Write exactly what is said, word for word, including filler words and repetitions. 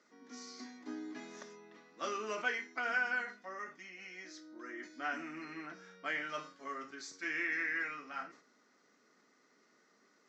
The love I bear for these brave men, my love for this dear land.